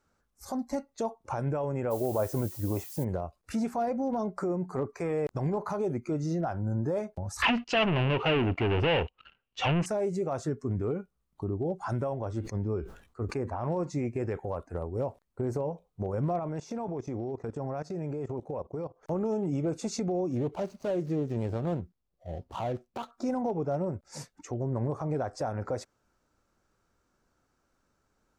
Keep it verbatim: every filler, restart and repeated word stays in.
선택적 반다운이라고 말씀을 드리고 싶습니다. 피지 파이브만큼 그렇게 넉넉하게 느껴지진 않는데 어, 살짝 넉넉하게 느껴져서 정 사이즈 가실 분들 그리고 반다운 가실 분들 그렇게 나눠지게 될 것 같더라고요. 그래서 뭐 웬만하면 신어보시고 결정을 하시는 게 좋을 것 같고요. 저는 이백칠십오, 이백팔십 사이즈 중에서는 어, 발 딱 끼는 것보다는 조금 넉넉한 게 낫지 않을까 싶습니다.